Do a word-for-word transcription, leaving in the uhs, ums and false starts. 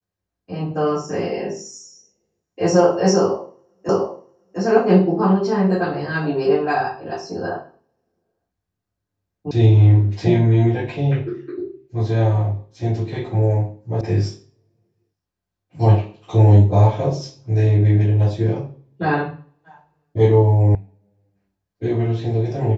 Entonces, eso, eso, eso, eso es lo que empuja a mucha gente también a vivir en la, en la ciudad. Sí, sí, mi- mira que, o sea, siento que hay como bastantes, bueno, como ventajas de vivir en la ciudad, Claro. pero, pero, pero siento que también